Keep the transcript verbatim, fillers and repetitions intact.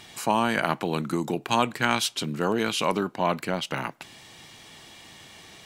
Spotify, Apple and Google Podcasts, and various other podcast apps.